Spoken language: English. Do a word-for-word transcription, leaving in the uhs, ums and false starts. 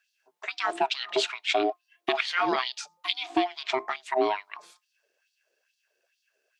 Print out the job description and highlight anything that you're unfamiliar with.